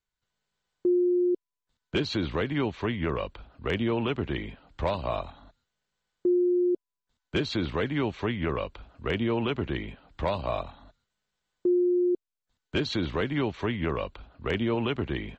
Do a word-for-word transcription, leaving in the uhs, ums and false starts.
This is Radio Free Europe, Radio Liberty, Praha. This is Radio Free Europe, Radio Liberty, Praha. This is Radio Free Europe, Radio Liberty,